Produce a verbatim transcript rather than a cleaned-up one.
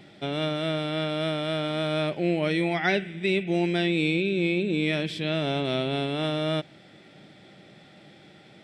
ويعذب من يشاء